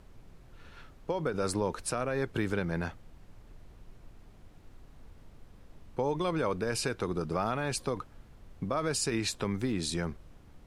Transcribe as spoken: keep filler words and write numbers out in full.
Pobjeda zlog cara je privremena. Poglavlja od desetog do dvanaestog bave se istom vizijom.